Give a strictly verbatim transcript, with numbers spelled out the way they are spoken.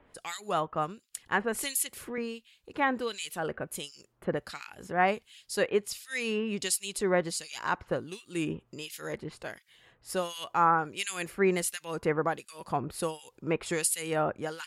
are welcome. And so since it's free, you can donate a little thing to the cause, right? So it's free. You just need to register. You absolutely need to register. So, um, you know, in freeness about everybody go come. So make sure you say you, you lock